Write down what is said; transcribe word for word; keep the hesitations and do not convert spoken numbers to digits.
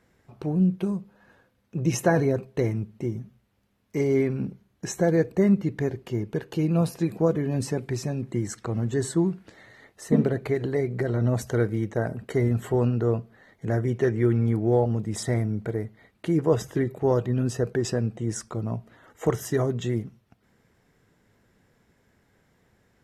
appunto di stare attenti. E stare attenti perché? Perché i nostri cuori non si appesantiscono. Gesù sembra che legga la nostra vita, che in fondo è la vita di ogni uomo di sempre, che i vostri cuori non si appesantiscono. Forse oggi